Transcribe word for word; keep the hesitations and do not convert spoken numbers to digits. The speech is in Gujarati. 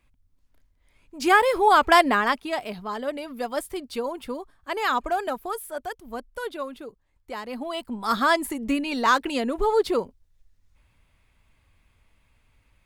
જ્યારે હું આપણા નાણાકીય અહેવાલોને વ્યવસ્થિત જોઉં છું અને આપણો નફો સતત વધતો જોઉં છું, ત્યારે હું એક મહાન સિદ્ધિની લાગણી અનુભવું છું.